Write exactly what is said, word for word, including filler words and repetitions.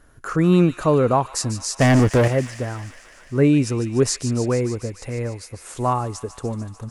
Cream-colored oxen stand with their heads down, lazily whisking away with their tails the flies that torment them.